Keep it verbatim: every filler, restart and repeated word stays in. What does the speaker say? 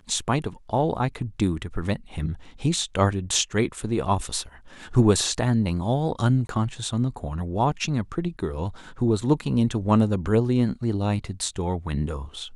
In spite of all I could do to prevent him, he started straight for the officer, who was standing all unconscious on the corner, watching a pretty girl who was looking into one of the brilliantly lighted store windows.